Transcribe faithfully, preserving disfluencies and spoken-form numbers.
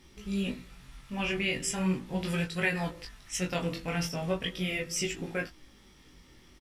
И може би съм удовлетворена от световното първенство, въпреки всичко, което